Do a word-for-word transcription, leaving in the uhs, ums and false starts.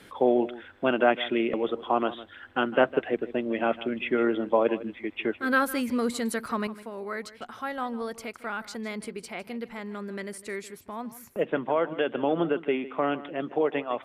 cold when it actually was upon us, and that's the type of thing we have to ensure is avoided in the future. And as these motions are coming forward, how long will it take for action then to be taken, depending on the Minister's response? It's important at the moment that the current importing of